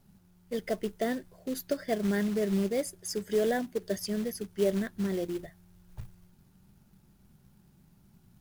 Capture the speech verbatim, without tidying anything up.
El capitán Justo Germán Bermúdez sufrió la amputación de su pierna malherida.